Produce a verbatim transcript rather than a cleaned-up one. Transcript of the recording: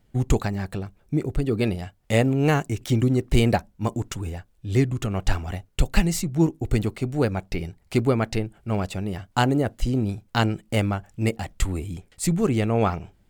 uto kanyakla mi upenjogi niya, en ng'a e kindu nyithinda ma utweya? Le duto notamore. To kane Sibuor upenjo Kibwe matin, Kibwe matin nowacho niya, an nyathini, an ema ne atweyi. Sibuor yie nowang'.